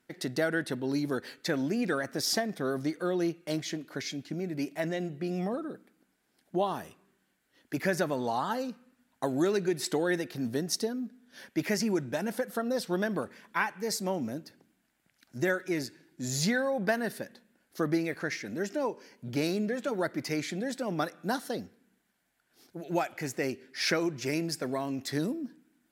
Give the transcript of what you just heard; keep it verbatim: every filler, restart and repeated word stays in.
to doubter to believer to leader at the center of the early ancient Christian community and then being murdered. Why? Because of a lie? A really good story that convinced him? Because he would benefit from this? Remember, at this moment, there is zero benefit for being a Christian. There's no gain, there's no reputation, there's no money, nothing. What, because they showed James the wrong tomb?